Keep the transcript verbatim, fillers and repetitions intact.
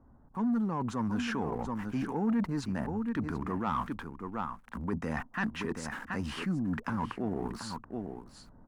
From the logs on the shore, he ordered his men to build a raft. With their hatchets, they hewed out oars.